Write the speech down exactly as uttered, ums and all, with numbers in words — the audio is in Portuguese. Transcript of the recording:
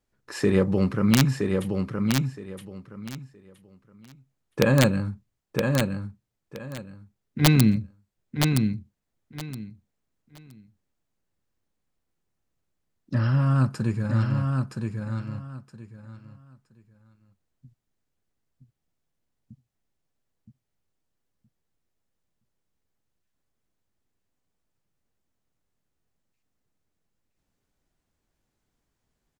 Que seria bom pra mim, seria bom pra mim, seria bom pra mim, seria bom pra mim. Tara, tara, tara. Hum, hum, hum, hum. Ah, tô ligado. Ah, tô ligado. Ah, tô ligado. Ah, tô ligado.